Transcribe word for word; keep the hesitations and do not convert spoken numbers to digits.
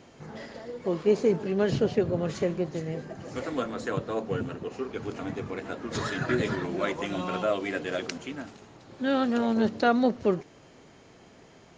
Porque es el primer socio comercial que tenemos. No estamos demasiado atados por el Mercosur, que justamente por estatuto se impide que Uruguay tenga un tratado bilateral con China. No, no, no estamos porque